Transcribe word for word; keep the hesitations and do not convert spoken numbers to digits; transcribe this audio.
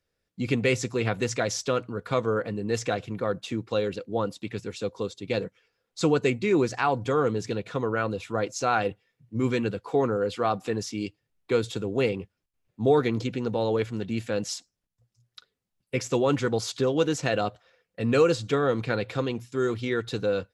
you can basically have this guy stunt and recover, and then this guy can guard two players at once because they're so close together. So what they do is Al Durham is going to come around this right side, move into the corner as Rob Phinisee goes to the wing. Morgan keeping the ball away from the defense, takes the one dribble still with his head up, and notice Durham kind of coming through here to the